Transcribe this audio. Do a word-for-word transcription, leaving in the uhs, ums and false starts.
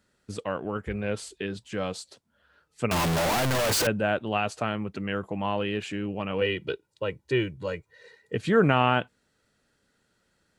artwork in this is just phenomenal. I know I said that the last time with the Miracle Molly issue one oh eight, but like, dude, like if you're not